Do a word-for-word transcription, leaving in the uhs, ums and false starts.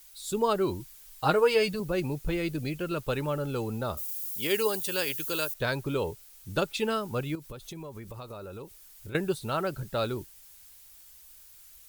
సుమారు అరవై ఐదు బై ముప్పై ఐదు మీటర్ల పరిమాణంలో ఉన్న ఏడు అంచెల ఇటుకల ట్యాంకులో దక్షిణ మరియు పశ్చిమ విభాగాలలో రెండు స్నానఘట్టాలు